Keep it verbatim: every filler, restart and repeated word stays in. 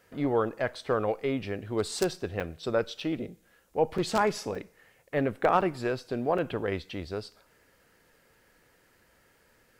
You were an external agent who assisted him, so that's cheating. Well, precisely. And if God exists and wanted to raise Jesus,